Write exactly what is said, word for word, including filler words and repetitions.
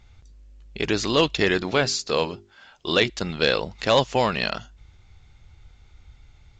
It is located west of Laytonville, California.